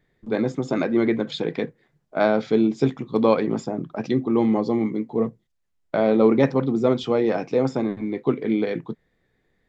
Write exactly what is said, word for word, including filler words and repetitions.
ده ناس مثلا قديمه جدا في الشركات. آه، في السلك القضائي مثلا هتلاقيهم كلهم معظمهم من كوره. آه، لو رجعت برضو بالزمن شويه هتلاقي مثلا ان كل ال-